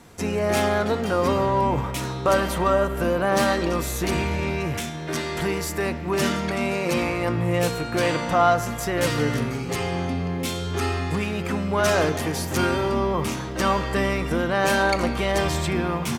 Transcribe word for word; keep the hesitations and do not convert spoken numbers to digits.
The end I know, but it's worth it and you'll see. Please stick with me, I'm here for greater positivity. We can work this through, don't think that I'm against you.